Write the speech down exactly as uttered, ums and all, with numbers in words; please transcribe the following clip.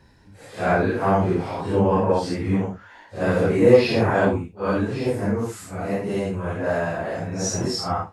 فعملوا بيبقوا حاطينه بره وسايبينه، فبيضايق الشارع قوي. ولا انت شايف نعمله في مكان تاني، ولا يعني الناس هتسمع؟